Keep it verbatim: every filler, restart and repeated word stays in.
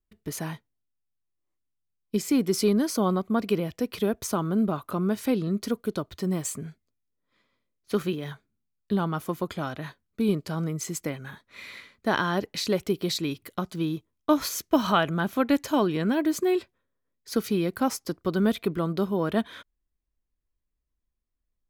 klippe seg. I sidesynet så han at Margrethe krøp sammen bak ham med fellen trukket opp til nesen. Sofie, la meg få forklare, begynte han insisterende. Det er slett ikke slik at vi… Å, spar meg for detaljene, er du snill! Sofie kastet på det mørkeblonde håret